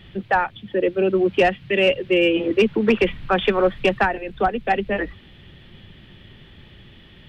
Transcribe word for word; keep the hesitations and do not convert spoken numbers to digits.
ci sarebbero dovuti essere dei, dei tubi che facevano sfiatare eventuali perdite.